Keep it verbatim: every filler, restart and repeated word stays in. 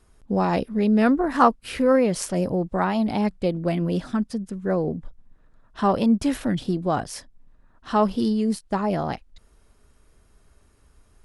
Why, remember how curiously O'Brien acted when we hunted the robe, how indifferent he was, how he used dialect.